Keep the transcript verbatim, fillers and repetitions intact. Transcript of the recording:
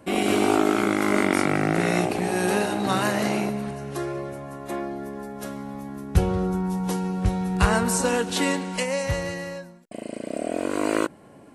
I'm searching